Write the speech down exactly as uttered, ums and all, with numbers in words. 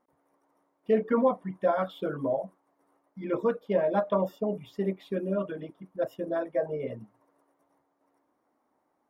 Quelques mois plus tard seulement, il retient l'attention du sélectionneur de l'équipe nationale ghanéenne.